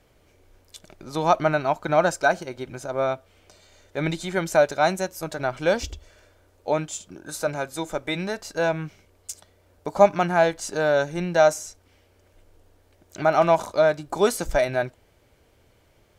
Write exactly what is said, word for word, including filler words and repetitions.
so hat man dann auch genau das gleiche Ergebnis, aber wenn man die Keyframes halt reinsetzt und danach löscht und es dann halt so verbindet, ähm, bekommt man halt äh, hin, dass man auch noch äh, die Größe verändern kann.